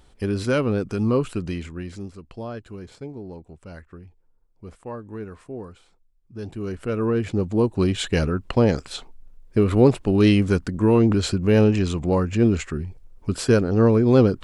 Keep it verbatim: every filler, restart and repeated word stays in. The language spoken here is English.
It is evident that most of these reasons apply to a single local factory with far greater force than to a federation of locally scattered plants. It was once believed that the growing disadvantages of large industry would set an early limit